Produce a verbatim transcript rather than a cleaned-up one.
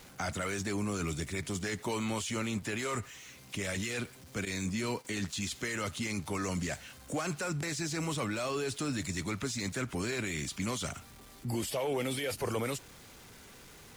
a través de uno de los decretos de conmoción interior que ayer prendió el chispero aquí en Colombia. ¿Cuántas veces hemos hablado de esto desde que llegó el presidente al poder, Espinosa? Gustavo, buenos días. Por lo menos